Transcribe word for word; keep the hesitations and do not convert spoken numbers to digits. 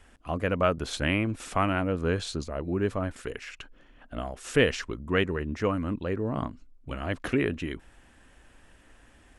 I'll get about the same fun out of this as I would if I fished, and I'll fish with greater enjoyment later on, when I've cleared you.